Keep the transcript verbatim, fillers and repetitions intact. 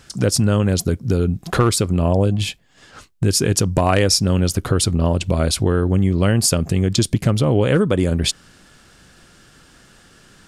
that's known as the, the curse of knowledge. It's, it's a bias known as the curse of knowledge bias, where when you learn something, it just becomes, oh, well, everybody understands.